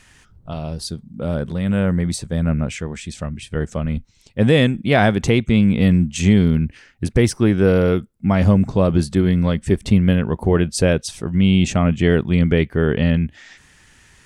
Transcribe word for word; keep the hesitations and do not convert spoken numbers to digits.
uh, so, uh, Atlanta or maybe Savannah. I'm not sure where she's from, but she's very funny. And then, yeah, I have a taping in June. It's basically the my home club is doing like fifteen minute recorded sets for me, Shauna Jarrett, Liam Baker, and